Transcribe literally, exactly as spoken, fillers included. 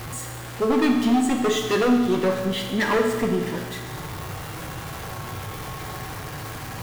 Es wurde diese Bestellung jedoch nicht mehr ausgeliefert.